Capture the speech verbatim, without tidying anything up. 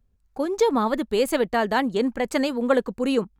கொஞ்சமாவது பேச விட்டால்தான் என் பிரச்சனை உங்களுக்கு புரியும்